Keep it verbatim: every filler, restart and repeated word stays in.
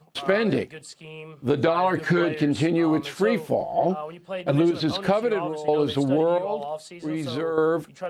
spending. Uh, good scheme. The dollar uh, could players. continue um, its free fall so, uh, and lose its coveted role as the world reserve